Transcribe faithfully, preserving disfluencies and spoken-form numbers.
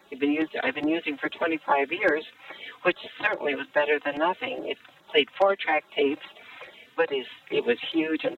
I've been, used, I've been using for twenty-five years, which certainly was better than nothing. It played four-track tapes, but it was huge and